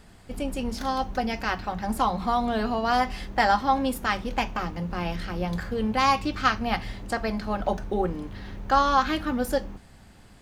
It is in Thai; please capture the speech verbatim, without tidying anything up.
จริงๆชอบบรรยากาศของทั้งสองห้องเลยเพราะว่าแต่ละห้องมีสไตล์ที่แตกต่างกันไปค่ะอย่างคืนแรกที่พักเนี่ยจะเป็นโทนอบอุ่นก็ให้ความรู้สึก